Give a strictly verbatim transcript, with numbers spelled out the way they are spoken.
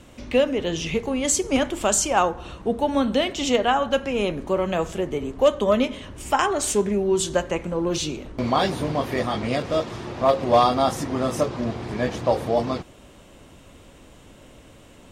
câmeras de reconhecimento facial. O comandante-geral da P M, Coronel Frederico Ottoni, fala sobre o uso da tecnologia. Mais uma ferramenta para atuar na segurança pública, né, de tal forma